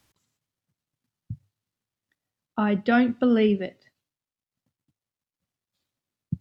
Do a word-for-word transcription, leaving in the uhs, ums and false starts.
I don't believe it.